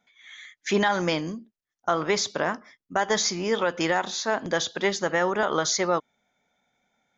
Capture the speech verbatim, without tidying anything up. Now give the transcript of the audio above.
Finalment, al vespre, va decidir retirar-se després de veure la seva agonia.